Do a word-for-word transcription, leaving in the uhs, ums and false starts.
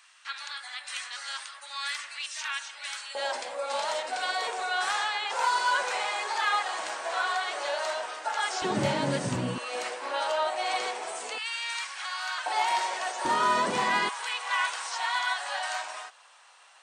You'll never see it coming, see it coming, as long as we got each other.